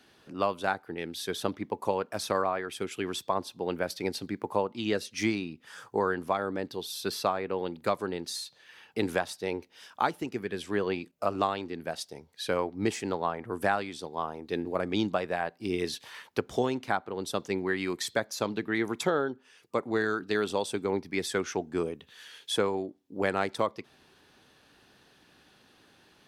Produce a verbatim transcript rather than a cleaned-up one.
loves acronyms. So some people call it S R I, or socially responsible investing, and some people call it E S G, or environmental, societal, and governance investing. I think of it as really aligned investing, so mission aligned or values aligned. And what I mean by that is deploying capital in something where you expect some degree of return, but where there is also going to be a social good. So when I talk to